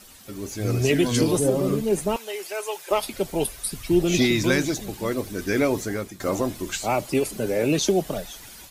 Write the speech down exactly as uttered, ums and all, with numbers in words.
гласина. Не бе, чуда се, дали не знам, не е излязъл графика, просто се чуда дали ще, ще излезе бъде. Спокойно в неделя, от сега ти казвам, тук ще... А, ти в неделя ли ще го правиш?